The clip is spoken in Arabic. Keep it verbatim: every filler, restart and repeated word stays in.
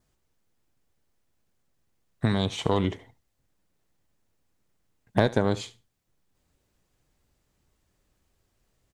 ماشي قول لي. هات يا باشا.